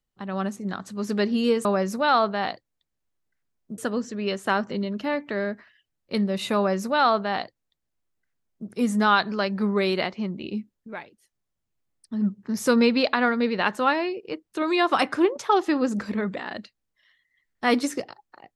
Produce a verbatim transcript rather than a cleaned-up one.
I don't want to say not supposed to, but he is as well that supposed to be a South Indian character in the show as well that is not like great at Hindi. Right. So maybe, I don't know, maybe that's why it threw me off. I couldn't tell if it was good or bad. I just,